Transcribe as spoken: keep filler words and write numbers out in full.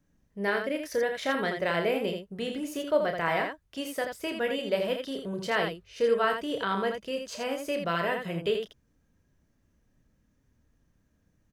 नागरिक सुरक्षा मंत्रालय ने बीबीसी को बताया कि सबसे बड़ी लहर की ऊंचाई शुरुआती आमद के छह से बारह घंटे